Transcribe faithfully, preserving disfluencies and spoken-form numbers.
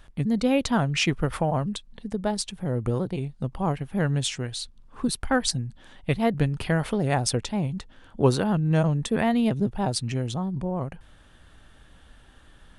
In the daytime she performed, to the best of her ability, the part of her mistress, whose person, it had been carefully ascertained, was unknown to any of the passengers on board.